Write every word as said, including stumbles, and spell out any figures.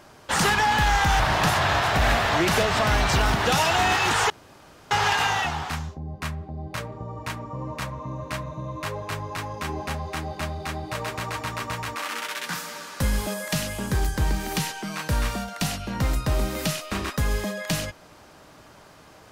Rico finds Namdali.